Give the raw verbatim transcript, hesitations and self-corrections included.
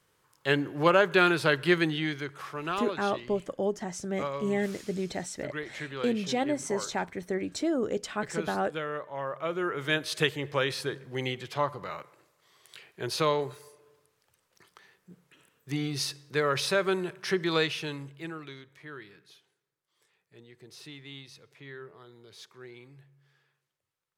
And what I've done is I've given you the chronology throughout both the Old Testament and the New Testament. The in Genesis in chapter thirty-two, it talks because about there are other events taking place that we need to talk about. And so these there are seven tribulation interlude periods. And you can see these appear on the screen.